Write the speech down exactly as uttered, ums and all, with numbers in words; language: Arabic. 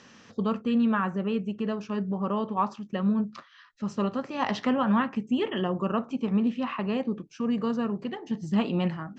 خضار تاني مع زبادي كده وشوية بهارات وعصرة ليمون. فالسلطات ليها اشكال وانواع كتير، لو جربتي تعملي فيها حاجات وتبشري جزر وكده مش هتزهقي منها.